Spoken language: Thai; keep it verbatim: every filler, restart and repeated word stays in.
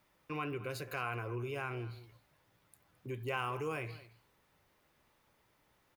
วันหยุดราชการอ่ะรู้หรือยังหยุดยาวด้วย